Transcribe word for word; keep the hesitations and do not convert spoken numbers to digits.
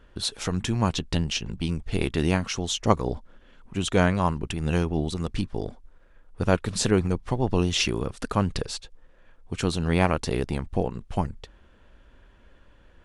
from too much attention being paid to the actual struggle which was going on between the nobles and the people, without considering the probable issue of the contest, which was in reality the important point.